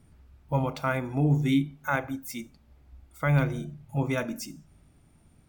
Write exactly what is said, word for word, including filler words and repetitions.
One more time, mauvais habitude. Finally, mauvais habitude.